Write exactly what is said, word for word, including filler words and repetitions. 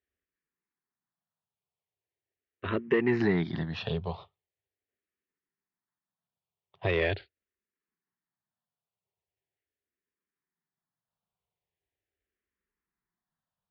Daha denizle ilgili bir şey bu. Hayır.